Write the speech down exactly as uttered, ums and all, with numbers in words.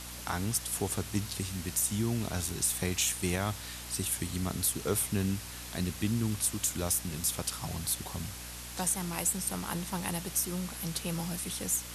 Angst vor verbindlichen Beziehungen, also es fällt schwer, sich für jemanden zu öffnen, eine Bindung zuzulassen, ins Vertrauen zu kommen. Was ja meistens so am Anfang einer Beziehung ein Thema häufig ist.